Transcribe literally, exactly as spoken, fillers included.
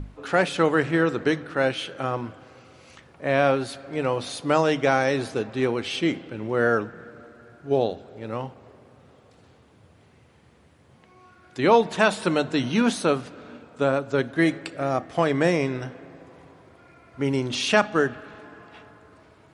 Creche over here, the big creche, um, as, you know, smelly guys that deal with sheep and wear wool, you know. The Old Testament, the use of the, the Greek uh, poimen, meaning shepherd,